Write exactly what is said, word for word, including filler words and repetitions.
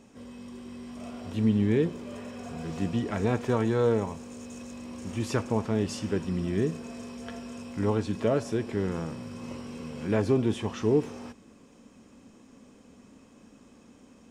diminuer. Le débit à l'intérieur du serpentin ici va diminuer. Le résultat, c'est que la zone de surchauffe